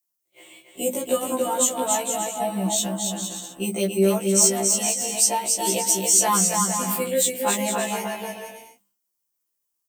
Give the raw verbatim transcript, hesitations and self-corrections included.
Είτε το όνομά σου το Άγιο Φόμωσα, είτε επιόρτησα ή έκρυψα ή εψηφισάμενα, οι φίλους σου παρέβαλε.